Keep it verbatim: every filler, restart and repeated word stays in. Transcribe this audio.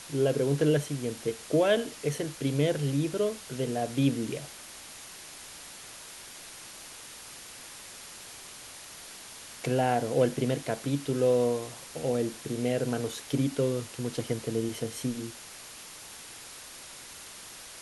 La pregunta es la siguiente. ¿Cuál es el primer libro de la Biblia? Claro, o el primer capítulo, o el primer manuscrito, que mucha gente le dice así.